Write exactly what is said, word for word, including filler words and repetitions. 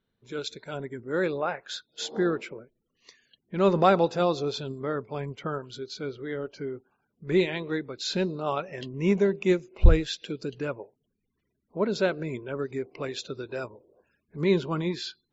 just to kind of get very lax spiritually. You know, the Bible tells us in very plain terms, it says we are to be angry but sin not, and neither give place to the devil. What does that mean, never give place to the devil? It means when he's